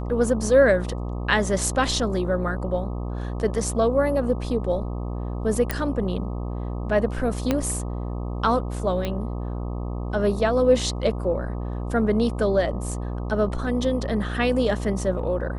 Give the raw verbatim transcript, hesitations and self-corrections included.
It was observed as especially remarkable that this lowering of the pupil was accompanied by the profuse outflowing of a yellowish ichor from beneath the lids, of a pungent and highly offensive odor.